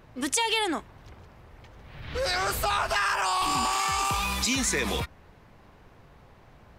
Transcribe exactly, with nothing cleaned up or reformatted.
ぶち上げるの。嘘だろ。人生も